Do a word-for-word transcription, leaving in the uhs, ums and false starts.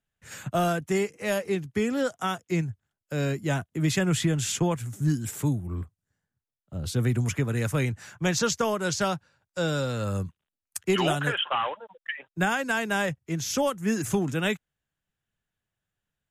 Uh, det er et billede af en, uh, ja, hvis jeg nu siger en sort-hvid fugl, uh, så ved du måske, hvad det er for en. Men så står der så uh, et eller andet... Ravne, okay. Nej, nej, nej. En sort-hvid fugl, den er ikke...